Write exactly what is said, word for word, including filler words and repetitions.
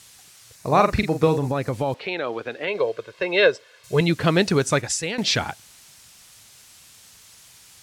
A lot of people build them like a volcano with an angle, but the thing is, when you come into it, it's like a sand shot.